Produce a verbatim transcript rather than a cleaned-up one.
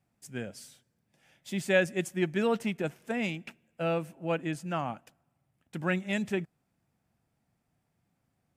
It's this. She says it's the ability to think of what is not, to bring into